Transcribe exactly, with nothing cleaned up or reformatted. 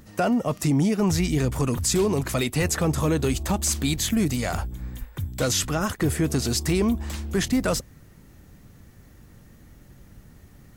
Dann optimieren Sie Ihre Produktion und Qualitätskontrolle durch TopSpeech Lydia. Das sprachgeführte System besteht aus